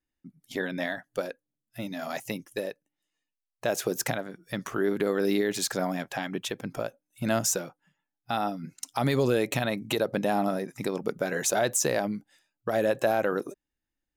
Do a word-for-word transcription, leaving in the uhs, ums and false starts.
here and there. But, you know, I think that that's what's kind of improved over the years, just because I only have time to chip and putt, you know? So um, I'm able to kind of get up and down, I think, a little bit better. So I'd say I'm right at that, or